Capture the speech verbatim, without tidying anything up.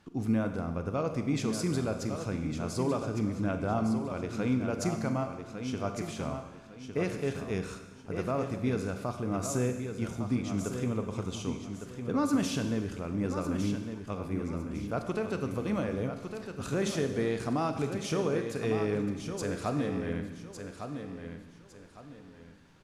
ובני אדם. והדבר הטבעי שעושים זה להציל חיים, לעזור לאחרים לבני אדם, בעלי חיים, להציל כמה שרק אפשר. איך, איך, איך, הדבר הטבעי הזה הפך למעשה ייחודי שמדווחים עליו בחדשות. ומה זה משנה בכלל מי עזר למי, ערבי או יהודי? ואת כותבת את הדברים האלה אחרי שבכמה כלי תקשורת, אצל אחד מהם,